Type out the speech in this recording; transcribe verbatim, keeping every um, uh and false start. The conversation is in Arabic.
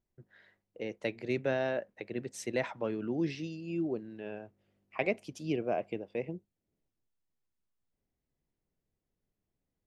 آه، تجربة تجربة سلاح بيولوجي، وإن آه، حاجات كتير بقى كده، فاهم؟